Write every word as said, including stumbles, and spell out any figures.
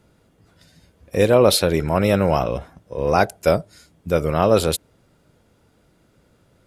Era la cerimònia anual, l'acte de donar les estrelles.